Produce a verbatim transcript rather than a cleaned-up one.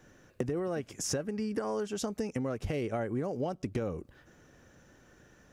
They were like seventy dollars or something, and we're like, hey, all right, we don't want the goat.